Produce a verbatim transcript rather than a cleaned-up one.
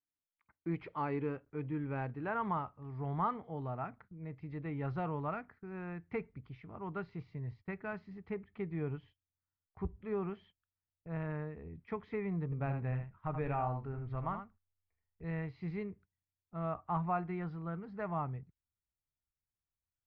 üç ayrı ödül verdiler ama roman olarak, neticede yazar olarak e, tek bir kişi var. O da sizsiniz. Tekrar sizi tebrik ediyoruz. Kutluyoruz. E, çok sevindim ben de haberi aldığım zaman. E, sizin e, ahvalde yazılarınız devam ediyor.